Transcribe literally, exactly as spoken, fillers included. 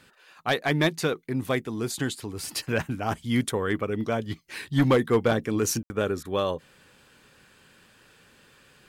I, I meant to invite the listeners to listen to that, not you, Tori, but I'm glad you, you might go back and listen to that as well.